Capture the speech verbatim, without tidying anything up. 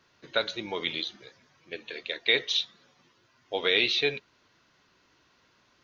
estats d'immobilisme, mentre que aquests obeeixen